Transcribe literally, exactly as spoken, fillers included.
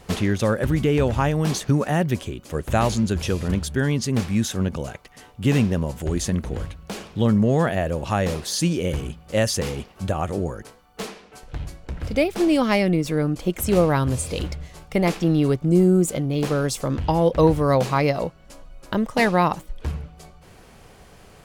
Volunteers are everyday Ohioans who advocate for thousands of children experiencing abuse or neglect, giving them a voice in court. Learn more at ohio c a s a dot org. Today from the Ohio Newsroom takes you around the state, connecting you with news and neighbors from all over Ohio. I'm Claire Roth.